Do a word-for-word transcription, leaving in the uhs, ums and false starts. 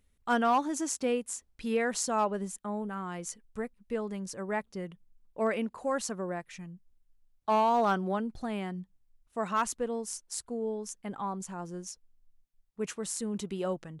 On all his estates, Pierre saw with his own eyes brick buildings erected or in course of erection, all on one plan, for hospitals, schools, and almshouses, which were soon to be opened.